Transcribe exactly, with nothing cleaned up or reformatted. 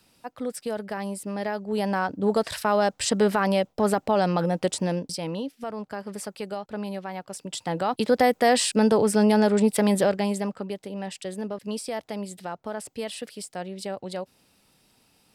Jak ludzki organizm reaguje na długotrwałe przebywanie poza polem magnetycznym Ziemi w warunkach wysokiego promieniowania kosmicznego. I tutaj też będą uwzględnione różnice między organizmem kobiety i mężczyzny, bo w misji Artemis dwa po raz pierwszy w historii wzięła udział